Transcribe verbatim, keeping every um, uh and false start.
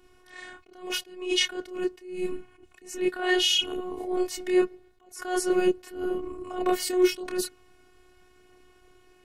Потому что меч, который ты извлекаешь, он тебе подсказывает обо всем, что происходит.